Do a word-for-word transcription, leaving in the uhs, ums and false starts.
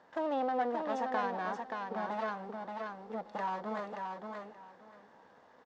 พรุ่งนี้มันวันหยุดราชการนะดูได้ยังดูได้ยังหยุดยาวด้วยยาวด้วย